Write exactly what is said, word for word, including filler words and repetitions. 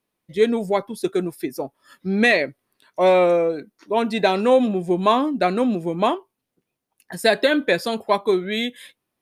Dieu nous voit tout ce que nous faisons. Mais, euh, on dit dans nos mouvements, dans nos mouvements, certaines personnes croient que oui,